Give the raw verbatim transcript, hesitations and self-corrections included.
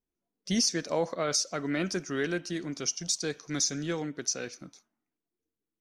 Dies wird auch als Augmented Reality unterstützte Kommissionierung bezeichnet.